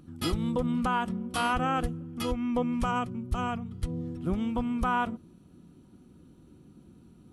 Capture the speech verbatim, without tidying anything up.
Boom boom bottom bottom, boom boom bottom bottom, boom boom bottom.